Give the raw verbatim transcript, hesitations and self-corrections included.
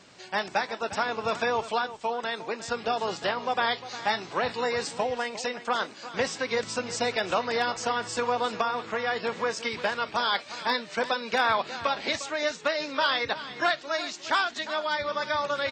And back at the tail of the field, Flood Fawn and Winsome Dollars down the back. And Bretley is four lengths in front. Mister Gibson second. On the outside, Sue Ellen Bale, Creative Whiskey, Banner Park and Trip and Go. But history is being made. Bretley's charging away with a golden